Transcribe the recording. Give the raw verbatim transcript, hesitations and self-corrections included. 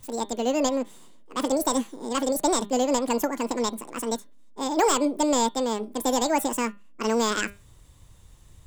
fordi at det blev løbet mellem, i hvert fald det meste af det, i hvert fald det mest spændende af det, blev løbet mellem klokken to og klokken fem om natten, så det var sådan lidt. Øh, nogle af dem, dem, dem, dem stillede jeg væk ud til, og så var der nogle af, ja,